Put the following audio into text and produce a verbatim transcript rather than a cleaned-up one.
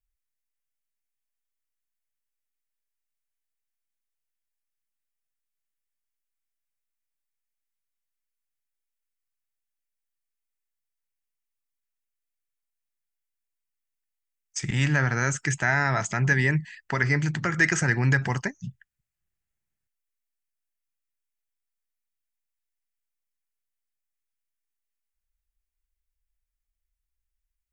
Sí, la verdad es que está bastante bien. Por ejemplo, ¿tú practicas algún deporte?